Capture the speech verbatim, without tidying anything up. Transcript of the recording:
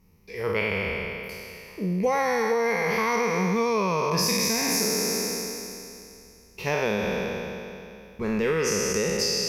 Where, where, how did, oh, The Sixth Sense. Kevin, when there was a bit